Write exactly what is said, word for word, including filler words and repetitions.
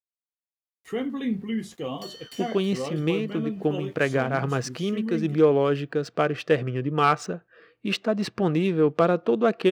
O conhecimento de como empregar armas químicas e biológicas para o extermínio de massa está disponível para todo aquele